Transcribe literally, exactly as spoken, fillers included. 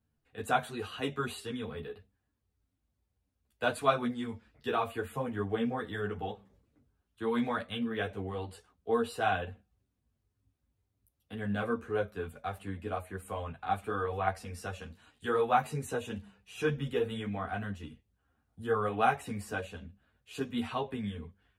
It's actually hyperstimulated. That's why when you get off your phone, you're way more irritable, you're way more angry at the world or sad, and you're never productive after you get off your phone, after a relaxing session. Your relaxing session should be giving you more energy. Your relaxing session should be helping you